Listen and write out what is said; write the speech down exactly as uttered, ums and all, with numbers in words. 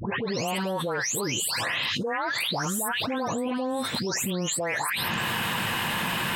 The animals are asleep. There are some nocturnal animals, which means they're